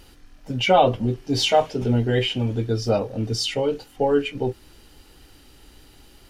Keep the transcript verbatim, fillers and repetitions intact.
The drought disrupted the migration of the gazelle and destroyed forageable